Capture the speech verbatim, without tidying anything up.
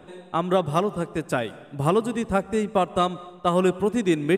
আমরা ভালো থাকতে চাই। ভালো যদি থাকতেই পারতাম তাহলে প্রতিদিন